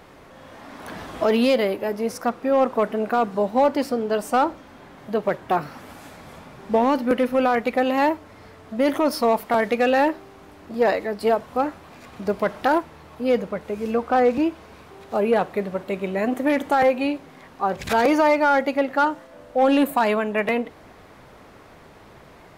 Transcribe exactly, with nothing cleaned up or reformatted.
और ये रहेगा जी इसका प्योर कॉटन का बहुत ही सुंदर सा दुपट्टा। बहुत ब्यूटीफुल आर्टिकल है, बिल्कुल सॉफ्ट आर्टिकल है। ये आएगा जी आपका दुपट्टा, ये दुपट्टे की लुक आएगी और ये आपके दुपट्टे की लेंथ विड्थ आएगी। और प्राइस आएगा आर्टिकल का ओनली फाइव हंड्रेड एंड